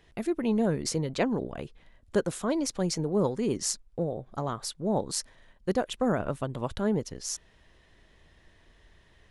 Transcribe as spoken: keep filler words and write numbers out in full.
Everybody knows, in a general way, that the finest place in the world is, or alas was, the Dutch borough of Van der Wacht IJmutters.